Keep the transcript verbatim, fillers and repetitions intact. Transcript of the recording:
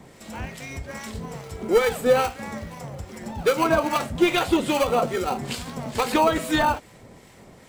Ouais, c'est ça. Demandez-vous qui est sur ce bagage là. Parce que ouais, c'est ça.